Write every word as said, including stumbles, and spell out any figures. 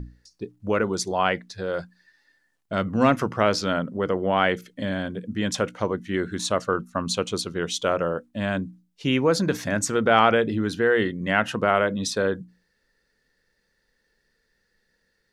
what it was like to uh, run for president with a wife and be in such public view who suffered from such a severe stutter. And he wasn't defensive about it. He was very natural about it. And he said,